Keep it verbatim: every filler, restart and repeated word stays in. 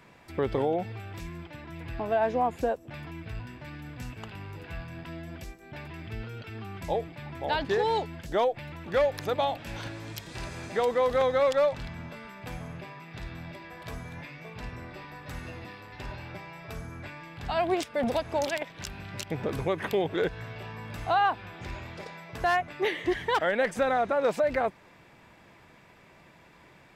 Un peu trop. On va la jouer en flop. Oh! Bon dans kick. Le trou! Go! Go! C'est bon! Go, go, go, go, go! Ah oui, je peux le droit de courir. T'as le droit de courir. Ah! Un excellent temps de cinquante.